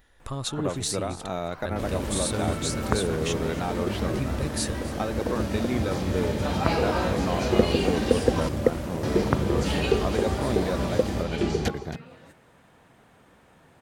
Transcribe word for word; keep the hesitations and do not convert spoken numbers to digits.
கர்நாடகா ஃபுல்லாக நாலு வருஷம் அதுக்கப்புறம் டெல்லியில் வந்து அதுக்கப்புறம் இங்கே ரெண்டாயிரத்தி பதினெட்டு இருக்கேன்.